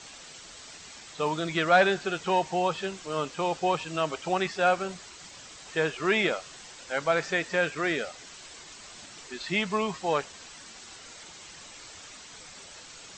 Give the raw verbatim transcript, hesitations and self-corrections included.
So we're going to get right into the Torah portion. We're on Torah portion number twenty-seven, Tezria. Everybody say Tezria. It's Hebrew for